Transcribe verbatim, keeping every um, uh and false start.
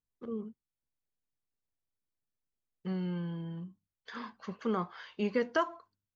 음. 음. 그렇구나. 이게 딱